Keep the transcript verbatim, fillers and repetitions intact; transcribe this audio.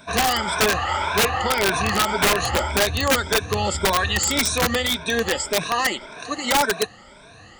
times the great players he's on the doorstep. Beck, you are a good goal scorer, and you see so many do this. They hide. Look at Yager.